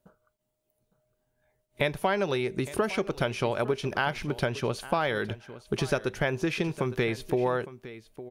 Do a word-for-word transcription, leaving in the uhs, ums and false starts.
And finally, the threshold potential at which an action potential is fired, which is at the transition from phase four